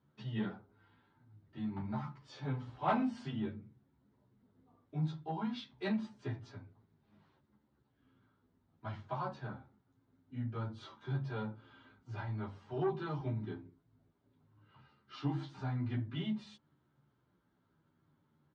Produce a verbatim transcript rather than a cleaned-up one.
hier den nackten Franz sehen und euch entsetzen. Mein Vater überzuckerte seine Forderungen, schuf sein Gebiet